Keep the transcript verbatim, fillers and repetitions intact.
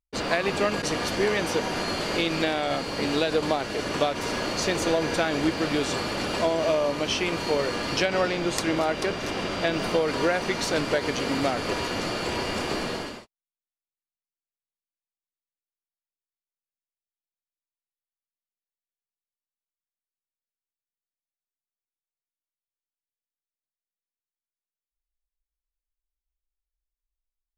Elytron is experienced in uh, in leather market, but since a long time we produce a machine for general industry market and for graphics and packaging market.